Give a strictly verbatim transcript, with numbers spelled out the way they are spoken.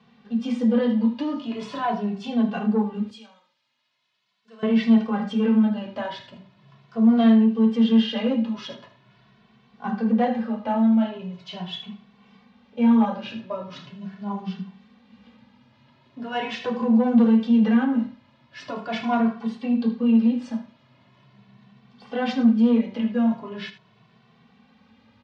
Идти собирать бутылки или сразу идти на торговлю телом? Говоришь, нет квартиры в многоэтажке. Коммунальные платежи шею душат. А когда-то хватало малины в чашке и оладушек бабушкиных на ужин. Говоришь, что кругом дураки и драмы, что в кошмарах пустые тупые лица. Страшно в девять ребенку лишь